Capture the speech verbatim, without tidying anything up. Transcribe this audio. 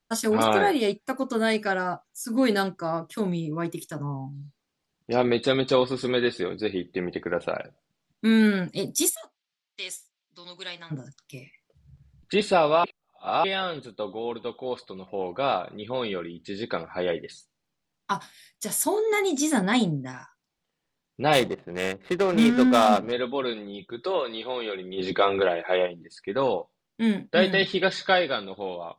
私、オーストラはい。リア行ったことないから、すごいなんか興味湧いてきたな。いや、めちゃめちゃおすすめですよ。ぜひ行ってみてください。うん。え、時差ってどのぐらいなんだっけ？時差は、アーケアンズとゴールドコーストの方が日本よりいちじかん早いです。あ、じゃあそんなに時差ないんだ。ないですね。シドうニーとーん。かメルボルンに行くと日本よりにじかんぐらい早いんですけど、うん、うだいたいん。東海岸の方は